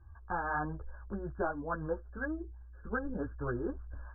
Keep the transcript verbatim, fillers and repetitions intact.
And we've done one mystery, three histories,